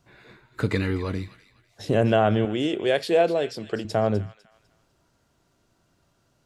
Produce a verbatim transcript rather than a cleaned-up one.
cooking everybody. Yeah, no, I mean we we actually had like some pretty talented